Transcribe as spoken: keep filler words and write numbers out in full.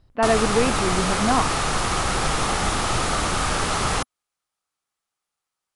That I would wager you have not.